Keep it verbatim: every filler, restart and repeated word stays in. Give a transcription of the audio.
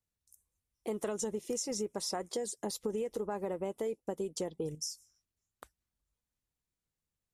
Entre els edificis i passatges es podia trobar graveta i petits jardins.